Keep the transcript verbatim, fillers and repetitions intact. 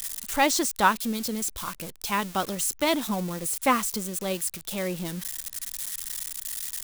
A precious document in his pocket, Tad Butler sped homeward as fast as his legs could carry him.